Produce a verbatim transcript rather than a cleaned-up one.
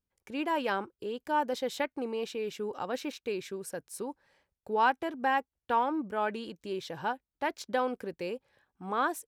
क्रीडायाम् एकादश षट् निमेशेषु अवशिष्टेषु सत्सु क्वार्टर्ब्याक् टाम् ब्राडी इत्येषः टच् डौन् कृते मास्